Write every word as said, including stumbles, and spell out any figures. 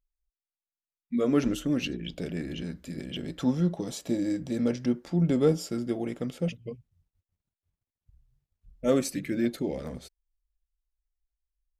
Bah moi je me souviens, j'ai- j'étais allé, j'étais- j'avais tout vu quoi. C'était des matchs de poule de base, ça se déroulait comme ça, je crois. Ah oui, c'était que des tours. Ah non,